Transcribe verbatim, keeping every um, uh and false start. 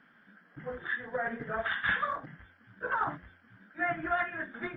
You ready, go? Come on. Come on. You ain't, you ain't even speak.